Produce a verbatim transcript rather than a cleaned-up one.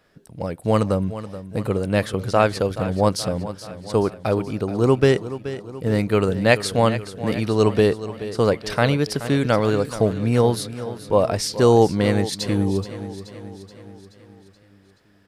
like one of them, then go to the next one, because obviously I was going to want some. So it, I would eat a little bit, and then go to the next one, and then eat a little bit. So it was like tiny bits of food, not really like whole meals, but I still managed to